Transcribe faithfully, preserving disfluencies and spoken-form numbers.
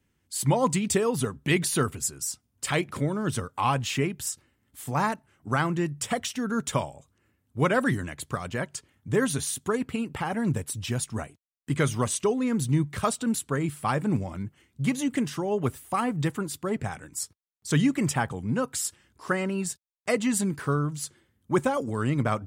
Small details are big surfaces. Tight corners are odd shapes. Flat, rounded, textured, or tall. Whatever your next project, there's a spray paint pattern that's just right. Because Rust-Oleum's new Custom Spray five in one gives you control with five different spray patterns. So you can tackle nooks, crannies, edges, and curves without worrying about